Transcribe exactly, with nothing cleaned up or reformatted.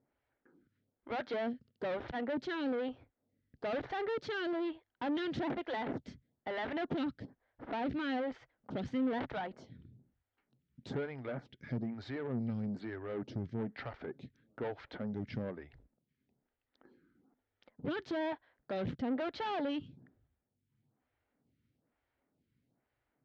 Roger, Golf Tango Charlie. Golf Tango Charlie, unknown traffic left, eleven o'clock, five miles, crossing left right. Turning left, heading zero nine zero to avoid traffic, Golf Tango Charlie. Roger, Golf Tango Charlie.